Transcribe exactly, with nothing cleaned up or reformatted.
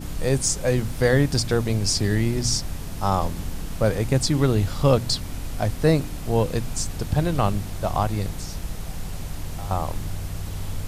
It's a very disturbing series, um, but it gets you really hooked. I think, well, it's dependent on the audience. Um,